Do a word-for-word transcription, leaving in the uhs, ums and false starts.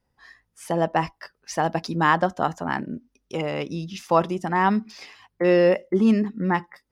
szelebek, szelebek imádata, talán így fordítanám. Lynn